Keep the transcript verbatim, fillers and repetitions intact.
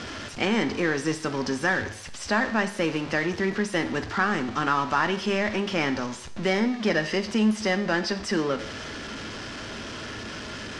and irresistible desserts. Start by saving thirty-three percent with Prime on all body care and candles. Then get a fifteen stem bunch of tulip.